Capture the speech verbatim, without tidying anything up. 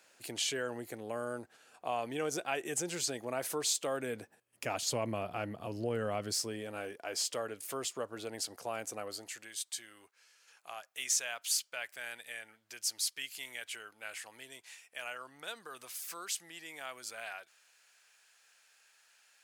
we can share and we can learn. Um, you know, it's, I, it's interesting. When I first started, gosh, so I'm a, I'm a lawyer, obviously, and I, I started first representing some clients, and I was introduced to uh, A S A Ps back then and did some speaking at your national meeting. And I remember the first meeting I was at,